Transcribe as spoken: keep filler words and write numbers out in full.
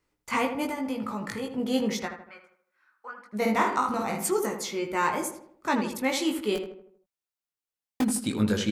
teilt mir dann den konkreten Gegenstand mit. Und wenn dann auch noch ein Zusatzschild da ist, kann nichts mehr schiefgehen. Die Unterschiede